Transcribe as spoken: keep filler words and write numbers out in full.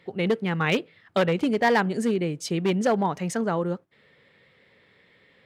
cũng đến được nhà máy. Ở đấy thì người ta làm những gì để chế biến dầu mỏ thành xăng dầu được?